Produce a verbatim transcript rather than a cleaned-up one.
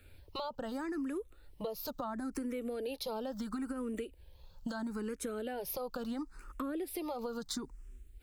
మా ప్రయాణంలో బస్సు పాడవుతుందేమో అని చాలా దిగులుగా ఉంది. దానివల్ల చాలా అసౌకర్యం, ఆలస్యం అవ్వవచ్చు.